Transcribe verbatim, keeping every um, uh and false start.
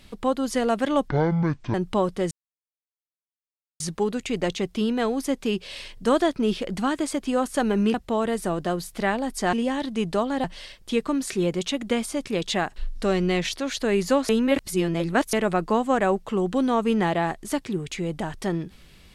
poduzela vrlo pametan potez, budući da će time uzeti dodatnih dvadeset osam milijardi poreza od Australaca, milijardi dolara tijekom sljedećeg desetljeća. To je nešto što je izostavio Imre Zioneljvac govora u klubu novinara, zaključuje Dutton.